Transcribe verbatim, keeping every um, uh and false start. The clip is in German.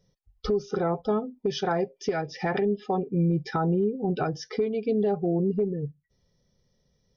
Tussrata beschreibt sie als Herrin von Mitanni und als Königin der hohen Himmel.